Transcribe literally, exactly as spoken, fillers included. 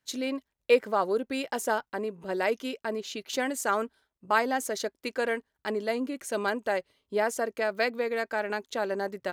कच्छलीन एक वावुरपीय आसा आनी भलायकी आनी शिक्षण सावन बायलां सशक्तीकरण आनी लैंगीक समानताय ह्या सारक्या वेगवेगळ्या कारणांक चालना दिता.